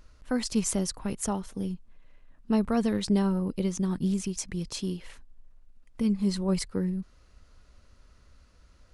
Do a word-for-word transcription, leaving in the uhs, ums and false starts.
First he says quite softly, "My brothers know it is not easy to be a chief." Then his voice grew.